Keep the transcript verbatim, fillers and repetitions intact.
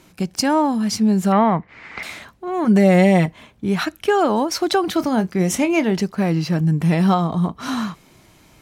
겠죠? 하시면서 어, 네. 이 학교 소정초등학교의 생일을 축하해 주셨는데요.